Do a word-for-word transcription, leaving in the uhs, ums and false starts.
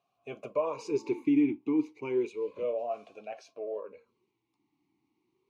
If the boss is defeated, both players will go on to the next board.